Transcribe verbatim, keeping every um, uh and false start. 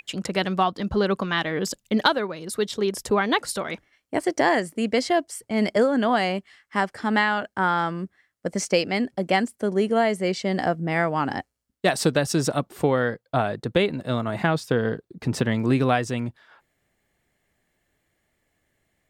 to get involved in political matters in other ways, which leads to our next story. Yes, it does. The bishops in Illinois have come out um, with a statement against the legalization of marijuana. Yeah, so this is up for uh, debate in the Illinois House. They're considering legalizing